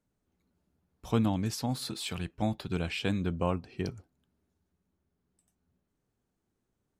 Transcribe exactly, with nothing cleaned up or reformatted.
Prenant naissance sur les pentes de la chaîne de Bald Hill.